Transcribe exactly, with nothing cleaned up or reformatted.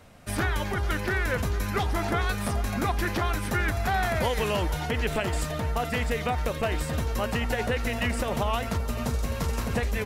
Overload in your face. My D J rock the place. My D J taking you so high. Taking